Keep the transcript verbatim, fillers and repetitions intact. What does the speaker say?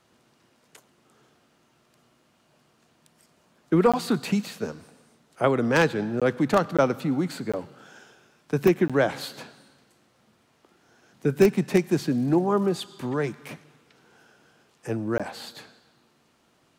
It would also teach them, I would imagine, like we talked about a few weeks ago, that they could rest, that they could take this enormous break and rest.